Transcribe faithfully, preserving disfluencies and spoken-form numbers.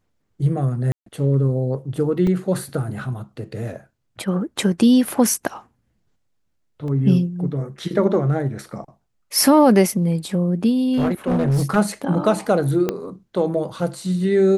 今はね、ちょうどジョディ・フォスターにハマってて、ジョ、ジョディ・フォスタといー。えーうことは聞いたことがないですか？そうですね。ジョディ・フ割とね、ォス昔、ター。昔からずーっともうはちじゅう